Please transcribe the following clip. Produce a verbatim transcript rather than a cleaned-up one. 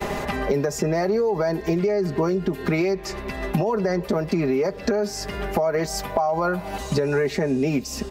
In the scenario when India is going to create more than twenty reactors for its power generation needs.